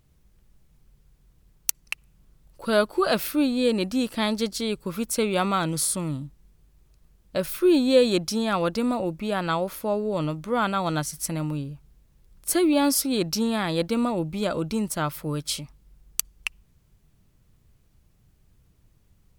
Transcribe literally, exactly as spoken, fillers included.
Kwaku Afriyie na dii kan gyegyee Kofi maa no sui. Afriyie yɛ din a wɔde ma obi a n'awofoɔ woo no bere a na wɔn asetena mu yɛ. Tewia nso yɛ din a yɛde ma obi a odi ntaafoɔ akyi.